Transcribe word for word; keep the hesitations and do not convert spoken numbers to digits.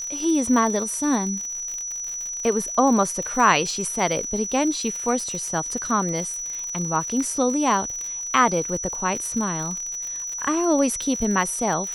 He is my little son." It was almost a cry as she said it, but again she forced herself to calmness, and walking slowly out, added with a quiet smile, "I always keep him myself.